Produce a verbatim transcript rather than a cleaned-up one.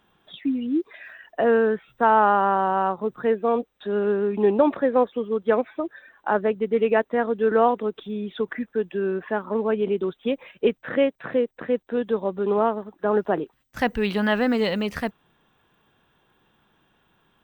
suivi. Euh, ça représente euh, une non-présence aux audiences avec des délégataires de l'ordre qui s'occupent de faire renvoyer les dossiers et très très très peu de robes noires dans le palais. Très peu, il y en avait mais, mais très peu.